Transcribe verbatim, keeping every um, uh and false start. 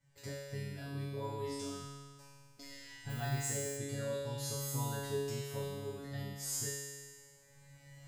thing that we've always done. And like I said, we can also fall into default mode and sit